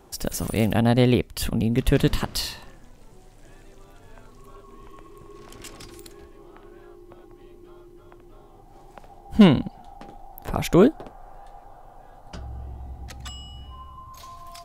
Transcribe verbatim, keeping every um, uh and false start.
Ist das auch irgendeiner, der lebt und ihn getötet hat? Hm. Fahrstuhl?